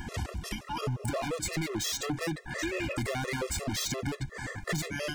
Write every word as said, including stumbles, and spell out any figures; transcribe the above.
The other team was stupid. The Guardian team was stupid. Because it meant